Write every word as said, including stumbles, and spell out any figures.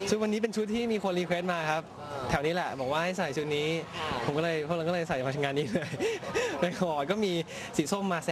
ชุดวันนี้เป็นชุดที่มีคนรีเควสต์มาครับแถวนี้แหละบอกว่าให้ใส่ชุดนี้ผมก็เลยพวกเราก็เลยใส่มางานนี้เลยไปขอก็มีสีส้มมา